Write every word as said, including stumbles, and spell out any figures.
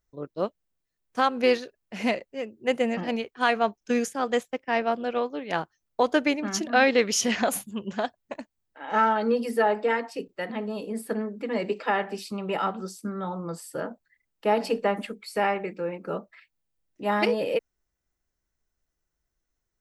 olurdu. Tam bir ne denir, Evet. hani, hayvan duygusal destek hayvanları olur ya, o da benim Hı için hı. öyle bir şey aslında. Aa, ne güzel gerçekten. Hani insanın değil mi bir kardeşinin bir ablasının olması Evet. gerçekten çok güzel bir duygu. Ve Yani